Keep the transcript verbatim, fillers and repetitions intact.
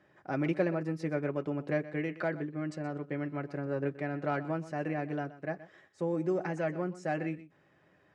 medical ಎಮರ್ಜೆನ್ಸಿಗೆ ಆಗಿರ್ಬೋದು, ಮತ್ತು credit card bill payments ಏನಾದರೂ ಪೇಮೆಂಟ್ ಮಾಡ್ತೀರ ಅಂದರೆ ಅದಕ್ಕೆ, ನಂತರ ಅಡ್ವಾನ್ಸ್ ಸ್ಯಾಲ್ರಿ ಆಗಿಲ್ಲ ಅಂದರೆ ಸೊ ಇದು ಆ್ಯಸ್ ಅಡ್ವಾನ್ಸ್ ಸ್ಯಾಲ್ರಿ